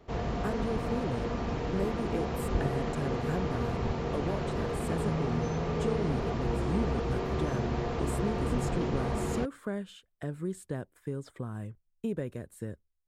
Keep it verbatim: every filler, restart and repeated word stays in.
And you'll feel it. Maybe it's a head-turning handbag, a watch that says it all, jewelry that makes you look like a gem, or sneakers and streetwear so fresh, every step feels fly. eBay gets it.